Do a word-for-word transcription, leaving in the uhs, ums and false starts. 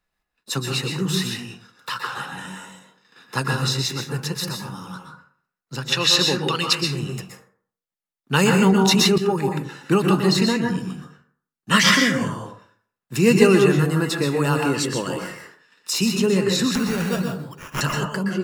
Co když se udusí, takhle ne. Takhle si smrt nepředstavoval. Začal sebou panicky mít. Najednou cítil pohyb. Bylo to kdesi nad ním. Našli ho. Věděl, že na německé vojáky je spoleh. Cítil, jak zuří za okamžik